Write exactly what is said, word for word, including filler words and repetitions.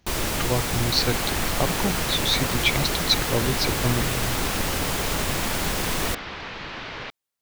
У приватному секторі Харкова сусіди часто цікавляться панелями.